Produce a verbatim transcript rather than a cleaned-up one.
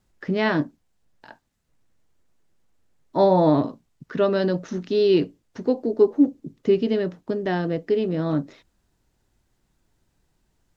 그냥, 어, 그러면은 국이, 북엇국을 콩, 들기름에 볶은 다음에 끓이면